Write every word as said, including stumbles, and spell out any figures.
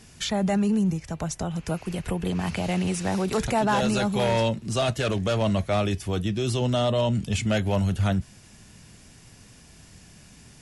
de még mindig tapasztalhatóak ugye problémák erre nézve, hogy ott hát kell várni, ezek ahol... az átjárók be vannak állítva egy időzónára, és megvan, hogy hány